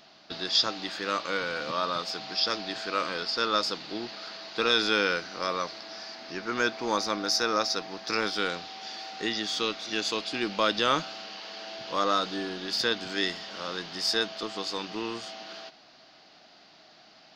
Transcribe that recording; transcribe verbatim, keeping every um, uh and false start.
de chaque différent heure. Voilà, c'est pour chaque différent heure. Celle-là, c'est pour treize heures. Voilà. Je peux mettre tout ensemble, mais celle-là, c'est pour treize heures. Et j'ai sorti, sorti le Badian. Voilà, de, de sept V. Voilà, le dix-sept soixante-douze.